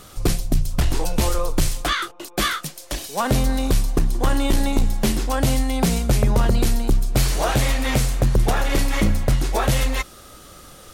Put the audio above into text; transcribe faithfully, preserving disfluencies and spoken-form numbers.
Gongoro. One in it, one in it, one in it, me, me, one in it. One in it, one in it, one in it.